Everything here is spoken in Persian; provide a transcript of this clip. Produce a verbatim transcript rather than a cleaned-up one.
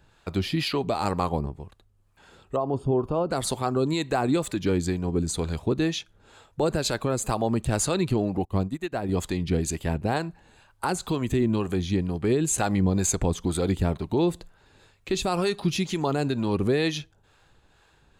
و شش رو به ارمغان آورد. راموس هورتا در سخنرانی دریافت جایزه نوبل صلح خودش با تشکر از تمام کسانی که اون رو کاندید دریافت این جایزه کردند، از کمیته نروژی نوبل صمیمانه سپاسگزاری کرد و گفت کشورهای کوچیکی مانند نروژ